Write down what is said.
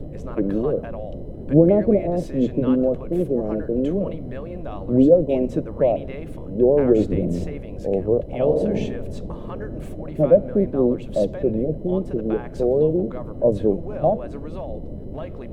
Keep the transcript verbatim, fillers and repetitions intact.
is not a cut at all, but merely a decision not to put four hundred twenty million dollars into the rainy day fund, our state's savings account. He also shifts one hundred forty-five million dollars of spending onto the backs of local governments who will, as a result, likely